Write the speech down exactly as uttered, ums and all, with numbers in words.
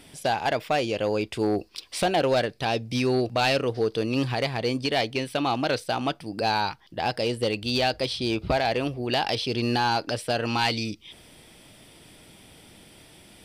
sa Arafai ya rawaito. Sanarwar ta biyo bayan rahotannin hare-haren jiragen sama marasa matuƙa da aka yi zargi ya kashe fararen hula ashirin na ƙasar Mali.